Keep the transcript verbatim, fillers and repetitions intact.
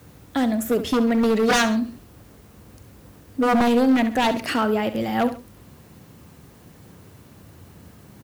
อ่านหนังสือพิมพ์มันมีหรือยังรู้ไหมเรื่องนั้นกลายเป็นข่าวใหญ่ไปแล้ว